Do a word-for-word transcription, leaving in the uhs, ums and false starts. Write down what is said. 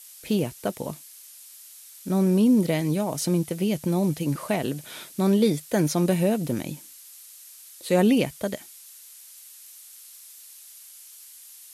peta på. Någon mindre än jag som inte vet någonting själv. Någon liten som behövde mig. Så jag letade.